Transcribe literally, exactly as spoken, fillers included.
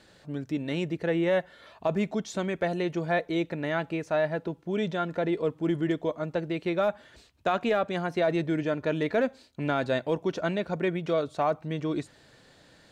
मिलती नहीं दिख रही है। अभी कुछ समय पहले जो है एक नया केस आया है, तो पूरी जानकारी और पूरी वीडियो को अंत तक देखिएगा ताकि आप यहां से आधी अधूरी जानकारी लेकर ना जाएं। और कुछ अन्य खबरें भी जो साथ में जो इस